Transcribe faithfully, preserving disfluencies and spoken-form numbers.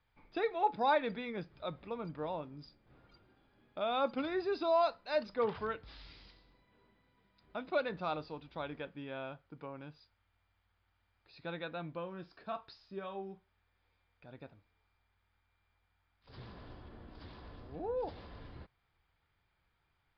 Take more pride in being a, a bloomin' bronze. Uh, please, your sword. Let's go for it. I'm putting in Tyler Sword to try to get the uh, the bonus. Because you gotta get them bonus cups, yo. Gotta get them. Ooh.